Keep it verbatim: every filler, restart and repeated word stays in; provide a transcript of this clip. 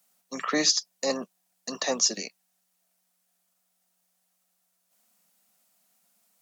increased in intensity.